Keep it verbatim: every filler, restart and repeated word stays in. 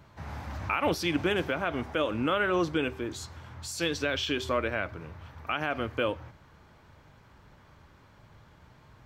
I don't see the benefit. I haven't felt none of those benefits since that shit started happening. I haven't felt